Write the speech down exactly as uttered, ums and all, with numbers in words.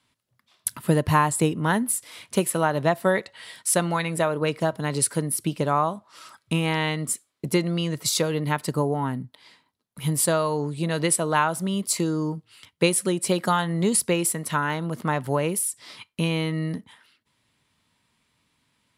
for the past eight months. It takes a lot of effort. Some mornings I would wake up and I just couldn't speak at all. And it didn't mean that the show didn't have to go on. And so, you know, this allows me to basically take on new space and time with my voice in